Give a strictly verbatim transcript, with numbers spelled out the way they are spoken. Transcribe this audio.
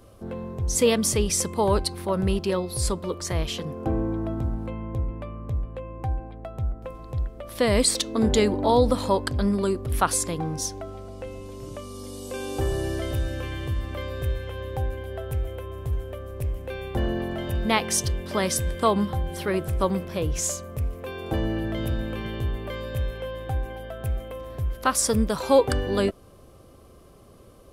C M C support for medial subluxation. First, undo all the hook and loop fastenings. Next, place the thumb through the thumb piece. Fasten the hook loop